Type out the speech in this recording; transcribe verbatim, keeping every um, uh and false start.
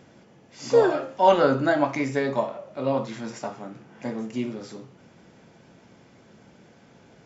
got all the night markets there got a lot of different stuff one like got games also